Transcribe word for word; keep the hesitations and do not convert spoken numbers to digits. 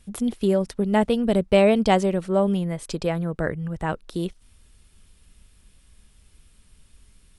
and fields were nothing but a barren desert of loneliness to Daniel Burton without Keith.